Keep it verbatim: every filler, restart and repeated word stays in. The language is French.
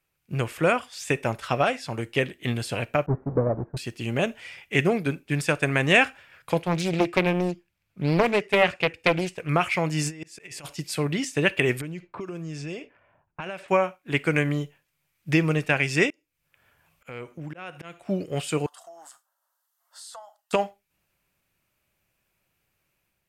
nos fleurs, c'est un travail sans lequel il ne serait pas possible d'avoir des sociétés humaines. Et donc, de, d'une certaine manière, quand on dit l'économie monétaire, capitaliste, marchandisée et sortie de son lit, c'est-à-dire qu'elle est venue coloniser à la fois l'économie démonétarisée, euh, où là, d'un coup, on se retrouve sans temps